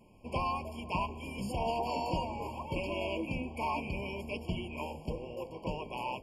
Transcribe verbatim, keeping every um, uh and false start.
ガキ大将、天下無敵の男だ。